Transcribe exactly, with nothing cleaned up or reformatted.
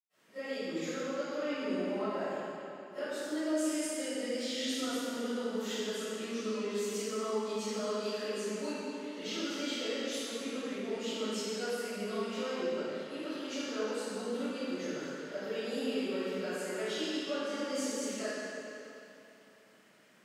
Коллеги, учетом многопрофильного помогания, как установило следствие, в две тысячи шестнадцатом году бывший доцент Южного университета науки и технологий Хайзенбург решил извлечь коммерческую прибыль при помощи модификации генома человека и подключил к работе двух других ученых, которые не имели квалификации врачей и подделали сертификат